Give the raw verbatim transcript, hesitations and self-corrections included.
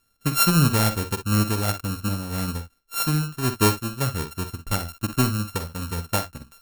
He soon gathered that Major Lackland's memoranda seemed to refer to letters which had passed between himself and Joe Cochran,